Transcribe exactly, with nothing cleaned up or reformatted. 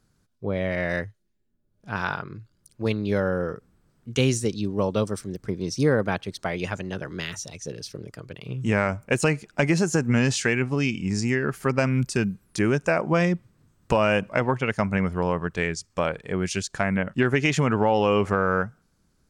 where um, when your days that you rolled over from the previous year are about to expire, you have another mass exodus from the company. Yeah. It's like, I guess it's administratively easier for them to do it that way. But I worked at a company with rollover days, but it was just kind of, your vacation would roll over